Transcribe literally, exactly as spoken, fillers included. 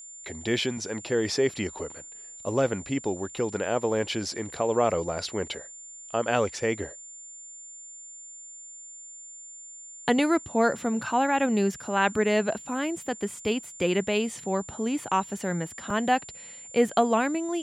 Conditions and carry safety equipment. Eleven people were killed in avalanches in Colorado last winter. I'm Alex Hager. A new report from Colorado News Collaborative finds that the state's database for police officer misconduct is alarmingly